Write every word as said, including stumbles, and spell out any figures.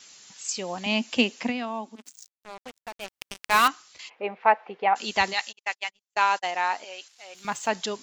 che creò questo, questa tecnica, e infatti chia- italia- italianizzata era eh, eh, il massaggio